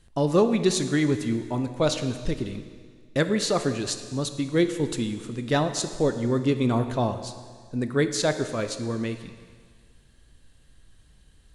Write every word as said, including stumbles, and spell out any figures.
Although we disagree with you on the question of picketing, every suffragist must be grateful to you for the gallant support you are giving our cause and the great sacrifice you are making.